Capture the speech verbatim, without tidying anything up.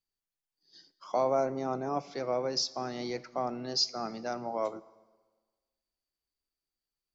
خاورمیانه، افریقا و اسپانیا یک قانون اسلامی در مقابل